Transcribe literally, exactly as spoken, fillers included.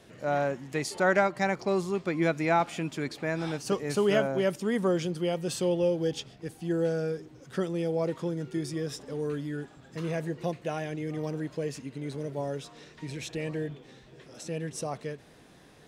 Uh, they start out kind of closed loop, but you have the option to expand them. If so, if, so we have uh, we have three versions. We have the Solo, which if you're a, currently a water cooling enthusiast, or you're and you have your pump die on you and you want to replace it, you can use one of ours. These are standard uh, standard socket.